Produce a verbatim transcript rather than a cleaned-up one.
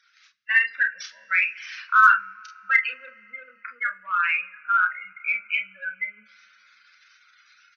that is purposeful, right? Um, but it was really clear why uh, in, in the many